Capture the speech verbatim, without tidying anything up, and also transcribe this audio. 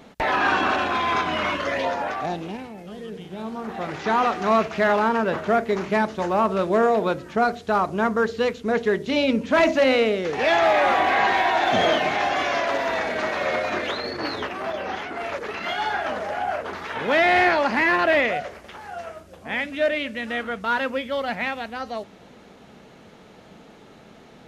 And now, ladies and gentlemen, from Charlotte, North Carolina, the trucking capital of the world, with truck stop number six, Mister Gene Tracy. Yeah. Well, howdy. And good evening, everybody. We're going to have another...